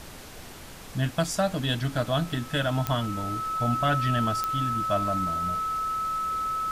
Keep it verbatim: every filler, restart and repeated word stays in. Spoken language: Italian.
Nel passato vi ha giocato anche il Teramo Handball con pagine maschili di pallamano.